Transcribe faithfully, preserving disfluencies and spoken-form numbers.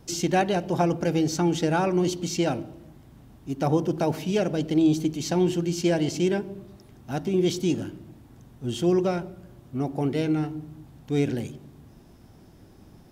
Cidade atual prevenção geral não especial. E tahoto tal fiar vai ter instituição judiciária sira, atu investiga, julga, não condena, tu lei.